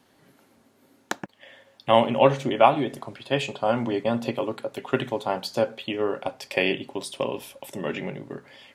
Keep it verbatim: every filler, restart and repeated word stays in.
Now, in order to evaluate the computation time, we again take a look at the critical time step here at k equals twelve of the merging maneuver.